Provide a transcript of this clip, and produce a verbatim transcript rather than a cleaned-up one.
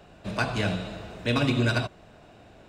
tempat yang memang digunakan